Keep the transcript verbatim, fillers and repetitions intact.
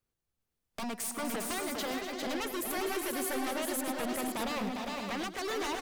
En Exclusive Furniture tenemos diseños de diseñadores que te encantarán, con la calidad